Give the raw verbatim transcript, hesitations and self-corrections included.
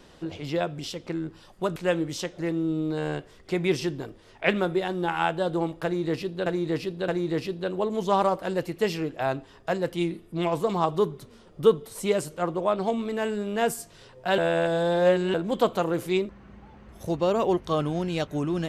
الحجاب بشكل والإسلامي بشكل كبير جدا، علما بأن أعدادهم قليلة جدا قليلة جدا قليلة جدا. والمظاهرات التي تجري الآن التي معظمها ضد ضد سياسة أردوغان هم من الناس المتطرفين. خبراء القانون يقولون